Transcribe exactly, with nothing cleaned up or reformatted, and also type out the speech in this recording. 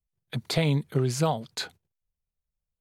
obtain a result.